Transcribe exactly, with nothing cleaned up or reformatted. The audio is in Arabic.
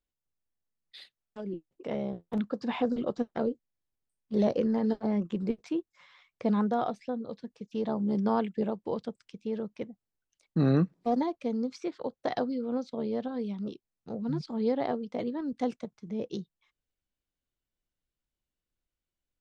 أقول لك، آه، انا كنت بحب القطط قوي، لان انا جدتي كان عندها اصلا قطط كتيره، ومن النوع اللي بيربوا قطط كتير وكده. امم. فانا كان نفسي في قطه قوي وانا صغيره يعني، وانا صغيره قوي تقريبا تالتة ابتدائي.